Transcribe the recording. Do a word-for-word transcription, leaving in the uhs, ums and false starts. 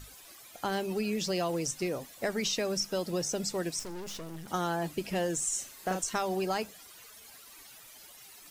Um, we usually always do. Every show is filled with some sort of solution uh, because that's how we like